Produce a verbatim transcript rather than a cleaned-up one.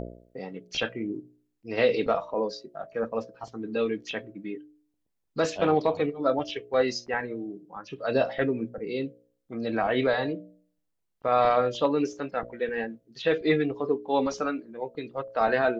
يعني بشكل نهائي بقى خلاص، يبقى كده خلاص اتحسم الدوري بشكل كبير. بس فانا ايوه متوقع ان هو يبقى ماتش كويس يعني، وهنشوف اداء حلو من الفريقين ومن اللعيبه يعني. فان شاء الله نستمتع كلنا يعني. انت شايف ايه من نقاط القوه مثلا اللي ممكن تحط عليها